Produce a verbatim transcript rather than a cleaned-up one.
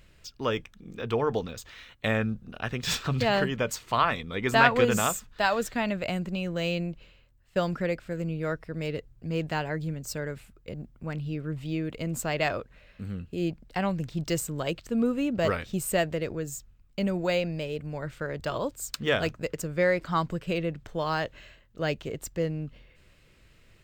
like adorableness, and I think to some yeah. degree that's fine. Like, isn't that, that good was, enough? That was kind of Anthony Lane, film critic for The New Yorker, made it made that argument sort of in, when he reviewed Inside Out. Mm-hmm. He I don't think he disliked the movie, but right. he said that it was in a way made more for adults. Yeah, like it's a very complicated plot. Like it's been